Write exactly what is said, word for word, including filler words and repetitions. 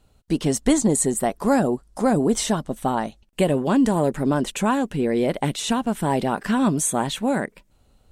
Because businesses that grow, grow with Shopify. Get a one dollar per month trial period at shopify.com slash work.